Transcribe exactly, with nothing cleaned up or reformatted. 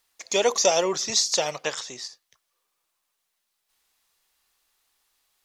Tekker akk teɛrurt-is d taɛenqiqt-is.